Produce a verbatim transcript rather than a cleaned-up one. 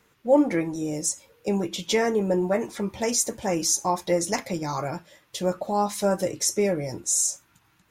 Wandering years, in which a journeyman went from place to place after his lekajara to acquire further experience.